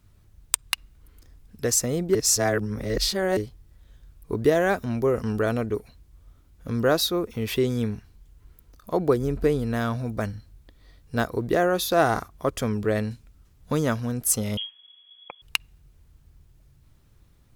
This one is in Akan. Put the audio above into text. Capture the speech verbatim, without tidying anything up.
Dasanyi bi sar mu ɛyɛ hyɛr. Obiara mbor mbra no do. Mbra so nhwɛ enyim. Ɔbɔ nyimpa nyinaa ho ban. Na obiara so a ɔto mbra no, onya ho ntseae.